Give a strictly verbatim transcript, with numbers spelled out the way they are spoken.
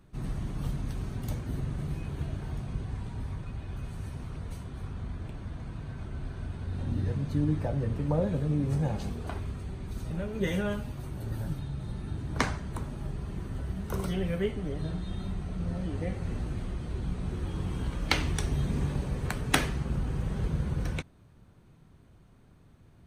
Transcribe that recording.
Em chưa biết cảm nhận cái mới là nó như thế nào. Thì nó cũng vậy thôi. Chỉ là cái biết như vậy thôi. Không có gì khác.